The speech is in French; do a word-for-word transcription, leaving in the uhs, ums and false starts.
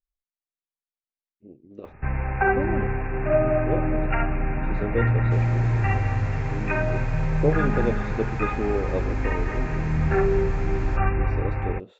Mmh, d'accord. Pas mal. Ouais, ouais. C'est sympa de faire ça, je trouve. Mmh, ok. Pas entendu parler de cette application avant, par exemple, mais mais ça reste, heu,